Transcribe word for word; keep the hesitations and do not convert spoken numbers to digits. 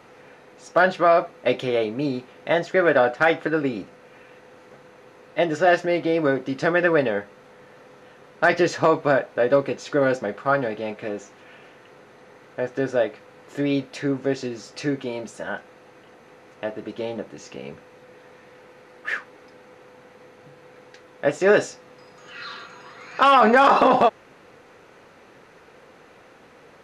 SpongeBob, aka me, and Scribble are tied for the lead. And this last minigame will determine the winner. I just hope uh, that I don't get Scribble as my partner again, because there's like three two versus two games uh, at the beginning of this game. Whew. Let's do this. Oh no!